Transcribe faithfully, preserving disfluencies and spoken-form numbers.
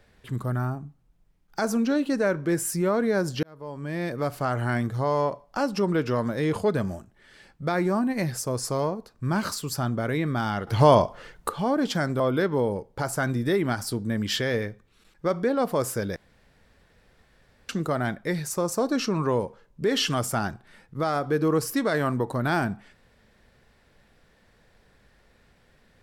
میکنم از اونجایی که در بسیاری از جوامع و فرهنگ‌ها از جمله جامعه خودمون بیان احساسات مخصوصاً برای مردها کار چند جالب و پسندیده‌ای محسوب نمیشه و بلافاصله میکنن احساساتشون رو بشناسن و به درستی بیان بکنن،